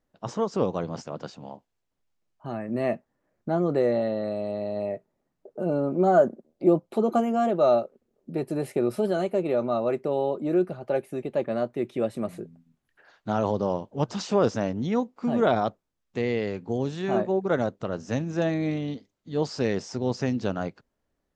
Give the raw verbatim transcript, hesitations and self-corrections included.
あ、それはすごいわかりますね、私も。はいね。なので、うん、まあ、よっぽど金があれば別ですけど、そうじゃない限りは、まあ、割と緩く働き続けたいかなっていう気はします。うん、なるほど。私はですね、におくはい。ぐらいあって、はい。ごじゅうごぐらいになったら全然余生過ごせんじゃないか